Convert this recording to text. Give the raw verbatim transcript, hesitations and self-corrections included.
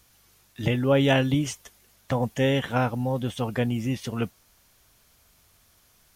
Les loyalistes tentèrent rarement de s'organiser sur le